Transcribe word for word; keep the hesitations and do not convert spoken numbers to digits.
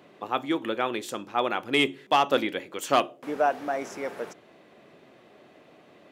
महाभियोग लगाउने सम्भावना भने पातली रहेको छ। विवादमा आइसकेपछि